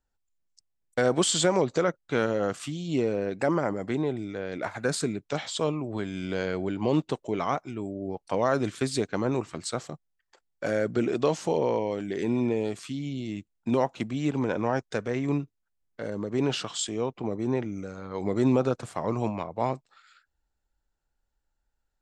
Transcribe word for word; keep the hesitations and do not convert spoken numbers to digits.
آه، بص زي ما قلت لك، آه، في آه، جمع ما بين ال- الأحداث اللي بتحصل وال- والمنطق والعقل وقواعد الفيزياء كمان والفلسفة. آه، بالإضافة لأن في نوع كبير من أنواع التباين آه، ما بين الشخصيات وما بين ال- وما بين مدى تفاعلهم مع بعض.